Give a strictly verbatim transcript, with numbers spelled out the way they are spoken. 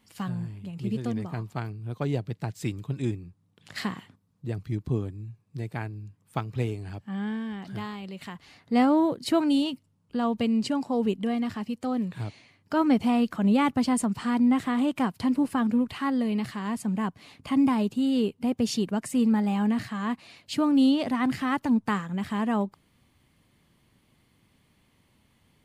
ฟังอย่างที่พี่ต้นบอกในการฟังแล้วก็อย่าไปตัดสินคนอื่นค่ะอย่างผิวเผินในการฟังเพลงครับอ่าได้เลยค่ะแล้วช่วงนี้เราเป็นช่วงโควิดด้วยนะคะพี่ต้นครับก็หมายแพรขออนุญาตประชาสัมพันธ์นะคะให้กับท่านผู้ฟังทุกท่านเลยนะคะสำหรับท่านใดที่ได้ไปฉีดวัคซีนมาแล้วนะคะช่วงนี้ร้านค้าต่างๆนะคะเรา